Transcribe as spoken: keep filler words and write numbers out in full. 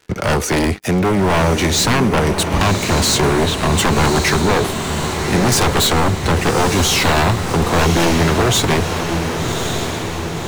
of the Endourology Soundbites podcast series sponsored by Richard Wolf. In this episode, Doctor Ojis Shah from Columbia University